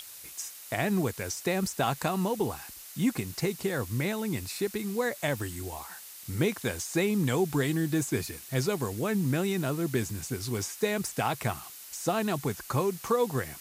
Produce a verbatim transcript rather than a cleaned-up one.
And with the Stamps dot com mobile app, you can take care of mailing and shipping wherever you are. Make the same no-brainer decision as over one million other businesses with Stamps dot com. Sign up with code PROGRAM